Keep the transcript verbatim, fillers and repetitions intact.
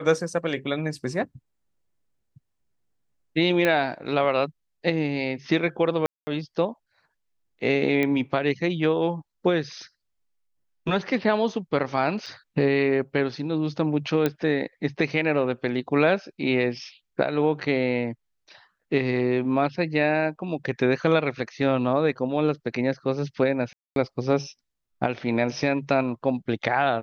¿Recuerdas esta película en especial? Sí, mira, la verdad, eh, sí recuerdo haber visto, eh, mi pareja y yo, pues, no es que seamos super fans, eh, pero sí nos gusta mucho este, este género de películas y es algo que eh, más allá como que te deja la reflexión, ¿no? De cómo las pequeñas cosas pueden hacer que las cosas al final sean tan complicadas.